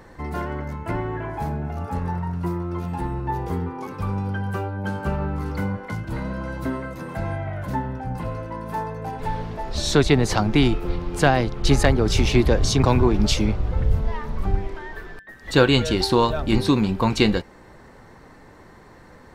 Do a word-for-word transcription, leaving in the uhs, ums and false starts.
射箭的场地在金山油气区的星空露营区。教练解说原住民弓箭的